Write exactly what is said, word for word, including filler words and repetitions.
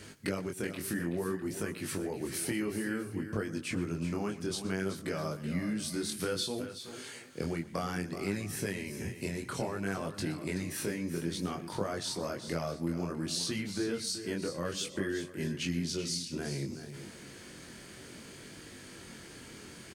God, we thank you for your word. We thank you for what we feel here. We pray that you would anoint this man of God, use this vessel, and we bind anything, any carnality, anything that is not Christ-like, God. We want to receive this into our spirit in Jesus' name.